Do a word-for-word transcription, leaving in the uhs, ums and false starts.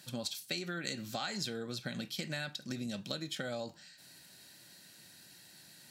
His most favored advisor was apparently kidnapped, leaving a bloody trail